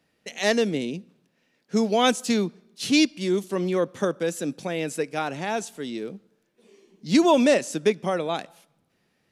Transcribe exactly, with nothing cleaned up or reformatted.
The enemy who wants to keep you from your purpose and plans that God has for you, you will miss a big part of life.